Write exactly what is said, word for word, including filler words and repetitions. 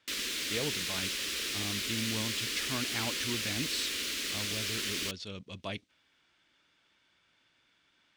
the elder bike, um, being willing to turn out to events, uh, whether it was a, a bike